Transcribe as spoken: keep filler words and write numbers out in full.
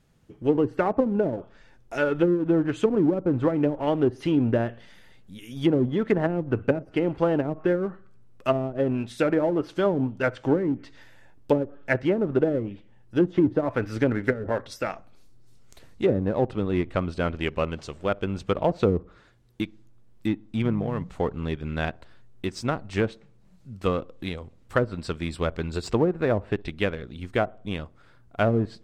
Will they stop him? No. Uh, there, there are just so many weapons right now on this team that, y- you know, you can have the best game plan out there uh, and study all this film. That's great. But at the end of the day, this Chiefs offense is going to be very hard to stop. Yeah, and ultimately it comes down to the abundance of weapons, but also, it, it, even more importantly than that, it's not just the, you know, presence of these weapons. It's the way that they all fit together. You've got, you know, I always